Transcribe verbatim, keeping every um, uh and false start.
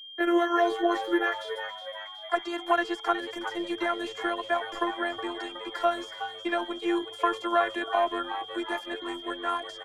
And whoever else wants to be next. I did want to just kind of continue down this trail about program building because, you know, when you first arrived at Auburn, we definitely were not